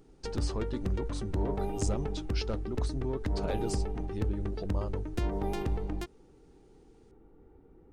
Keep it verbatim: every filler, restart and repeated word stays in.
des heutigen Luxemburg samt Stadt Luxemburg Teil des Imperium Romanum.